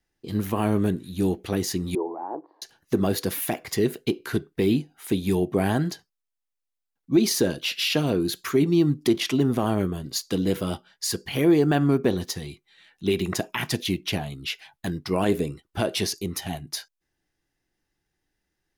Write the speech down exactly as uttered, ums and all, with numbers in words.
environment you're placing your ads, the most effective it could be for your brand. Research shows premium digital environments deliver superior memorability, leading to attitude change and driving purchase intent.